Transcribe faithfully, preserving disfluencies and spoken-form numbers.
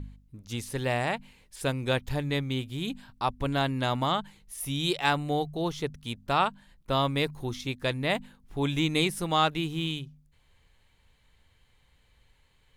जिसलै संगठन ने मिगी अपना नमां सी ऐम्म ओ घोशत कीता तां में खुशी कन्नै फुल्ली नेईं समाऽ दी ही।